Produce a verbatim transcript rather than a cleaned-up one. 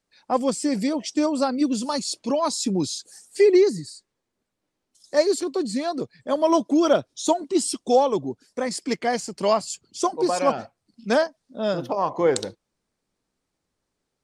a você ver os teus amigos mais próximos felizes. É isso que eu estou dizendo. É uma loucura. Só um psicólogo para explicar esse troço. Só um psicólogo. Né? Ah. Vou te falar uma coisa.